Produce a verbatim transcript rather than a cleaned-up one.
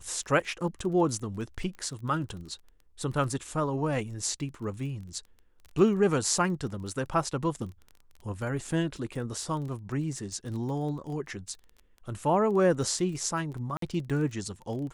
stretched up towards them with peaks of mountains. Sometimes it fell away in steep ravines. Blue rivers sang to them as they passed above them, or very faintly came the song of breezes in lone orchards, and far away the sea sang mighty dirges of old